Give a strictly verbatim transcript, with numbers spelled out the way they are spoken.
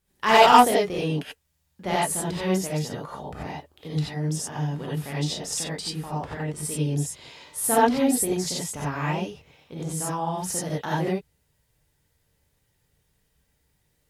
I also think that sometimes there's no culprit in terms of when friendships start to fall apart at the seams. Sometimes things just die and dissolve so that other